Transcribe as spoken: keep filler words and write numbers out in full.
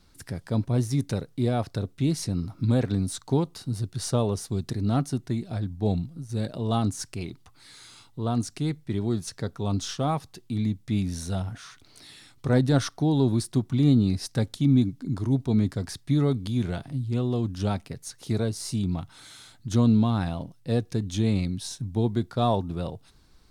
Композитор и автор песен Мерлин Скотт записала свой тринадцатый альбом «The Landscape». «Landscape» переводится как «ландшафт» или «пейзаж». Пройдя школу выступлений с такими группами, как Spiro Gira, Yellow Jackets, Hiroshima, Джон Майл, Этта Джеймс, Бобби Калдвелл,